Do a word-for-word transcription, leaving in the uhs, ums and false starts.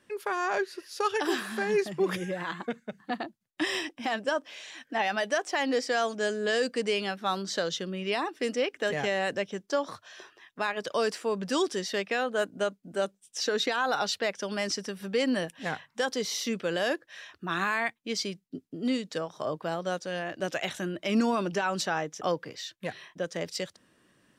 verhuisd, dat zag ik op Facebook. Ja. Ja, dat, nou ja, maar dat zijn dus wel de leuke dingen van social media, vind ik. Dat, ja. je, dat je toch, waar het ooit voor bedoeld is, weet je wel, dat, dat, dat sociale aspect om mensen te verbinden, ja. dat is superleuk. Maar je ziet nu toch ook wel dat er, dat er echt een enorme downside ook is. Ja. Dat heeft zich